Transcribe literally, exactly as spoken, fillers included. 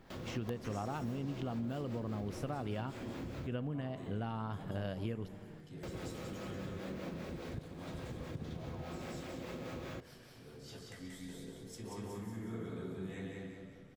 județul Ara, nu e nici la Melbourne, Australia, ci rămâne la uh, Ierusalim.